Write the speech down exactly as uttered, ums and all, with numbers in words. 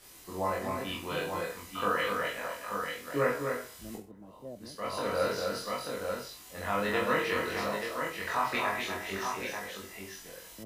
would want to compete with Keurig right now. Keurig, right? Right, right. Nespresso does, Nespresso does. And how do they differentiate? Coffee actually tastes good.